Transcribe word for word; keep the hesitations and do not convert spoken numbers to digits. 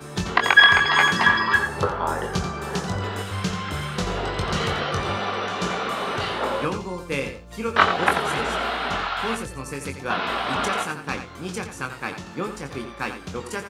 よんごうてい広田高卒選手。今節の成績はいっちゃくさんかい、にちゃくさんかい、よんちゃくいっかい、ろくちゃく